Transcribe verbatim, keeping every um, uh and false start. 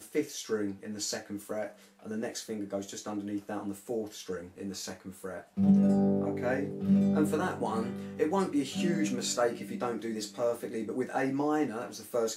fifth string in the second fret, and the next finger goes just underneath that on the fourth string in the second fret. Okay, and for that one, it won't be a huge mistake if you don't do this perfectly, but with A minor, that was the first